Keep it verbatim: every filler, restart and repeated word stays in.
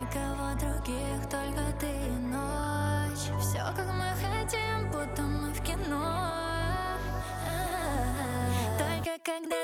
Никого других, только ты и ночь. Все как мы хотим, будто мы в кино. Только когда